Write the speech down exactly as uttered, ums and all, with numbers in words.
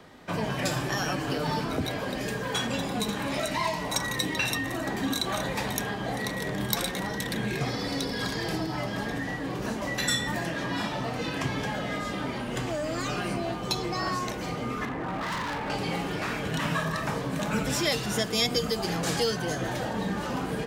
ओके ओके私ら喫茶店やってる時の方が上手やわ。